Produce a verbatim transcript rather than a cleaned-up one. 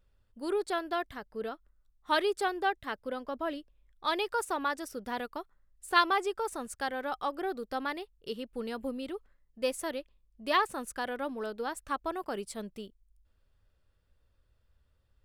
ଗୁରୁଚନ୍ଦ ଠାକୁର, ହରିଚନ୍ଦ ଠାକୁରଙ୍କ ଭଳି ଅନେକ ସମାଜ ସୁଧାରକ, ସାମାଜିକ ସଂସ୍କାରର ଅଗ୍ରଦୂତମାନେ ଏହି ପୁଣ୍ୟଭୂମିରୁ ଦେଶରେ ଦ୍ୟା ସଂସ୍କାରର ମୂଳଦୁଆ ସ୍ଥାପନ କରିଛନ୍ତି ।